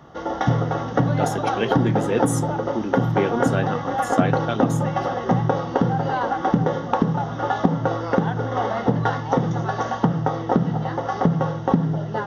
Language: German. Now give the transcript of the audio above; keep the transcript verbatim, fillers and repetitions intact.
Das entsprechende Gesetz wurde noch während seiner Amtszeit erlassen.